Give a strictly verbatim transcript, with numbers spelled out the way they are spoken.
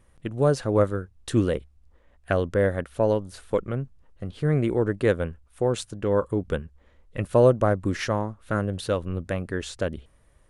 It was, however, too late. Albert had followed the footman, and hearing the order given, forced the door open, and followed by Beauchamp, found himself in the banker's study.